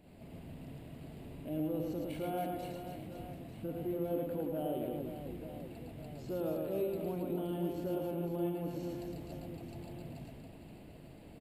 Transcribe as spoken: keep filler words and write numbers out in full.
and we'll subtract the theoretical value. So eight point nine seven minus